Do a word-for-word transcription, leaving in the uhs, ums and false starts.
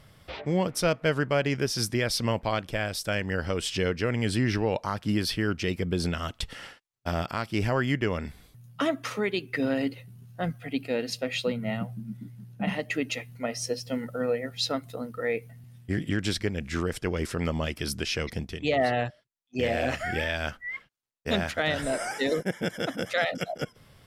What's up, everybody? This is the S M L Podcast. I am your host, Joe. Joining as usual, Aki is here. Jacob is not. Uh, Aki, how are you doing? I'm pretty good. I'm pretty good, especially now. I had to eject my system earlier, so I'm feeling great. You're, you're just going to drift away from the mic as the show continues. Yeah. Yeah. Yeah. yeah. I'm trying not to. I'm trying not to.